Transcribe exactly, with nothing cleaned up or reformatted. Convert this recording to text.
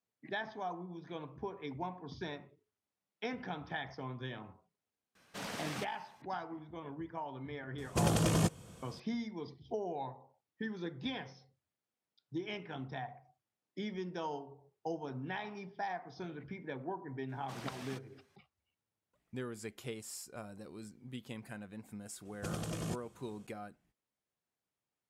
That's why we was going to put a one percent income tax on them. And that's why we was going to recall the mayor here also, because he was for, he was against the income tax, even though over ninety-five percent of the people that work in Benton Harbor don't live here. There was a case uh, that was became kind of infamous where Whirlpool got